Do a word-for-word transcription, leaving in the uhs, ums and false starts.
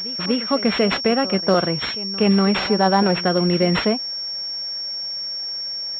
dijo que se espera que Torres, que no es ciudadano estadounidense,